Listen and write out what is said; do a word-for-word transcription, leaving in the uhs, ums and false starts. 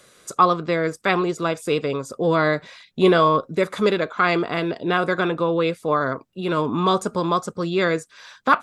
all of their family's life savings, or, you know, they've committed a crime and now they're going to go away for, you know, multiple, multiple years. That